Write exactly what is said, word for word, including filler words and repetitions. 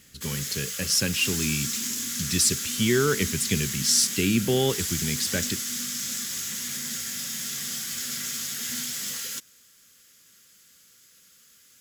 is going to essentially disappear, if it's going to be stable, if we can expect it.